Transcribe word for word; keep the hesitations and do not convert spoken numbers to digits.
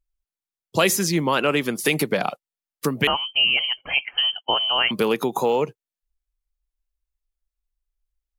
places you might not even think about, from being umbilical cord